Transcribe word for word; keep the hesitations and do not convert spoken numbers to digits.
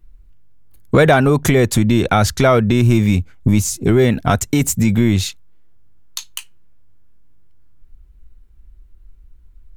Weather no clear today as cloud dey heavy with rain at eight degrees.